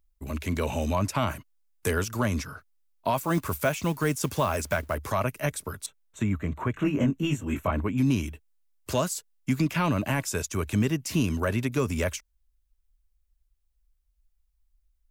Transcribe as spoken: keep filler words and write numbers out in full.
everyone can go home on time. There's Grainger, offering professional-grade supplies backed by product experts so you can quickly and easily find what you need. Plus, you can count on access to a committed team ready to go the extra